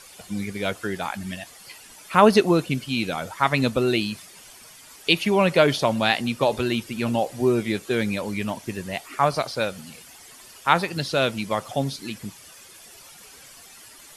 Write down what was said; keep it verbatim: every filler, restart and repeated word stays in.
And we're going to go through that in a minute. How is it working for you, though? Having a belief, if you want to go somewhere and you've got a belief that you're not worthy of doing it or you're not good at it, how's that serving you? How's it going to serve you by constantly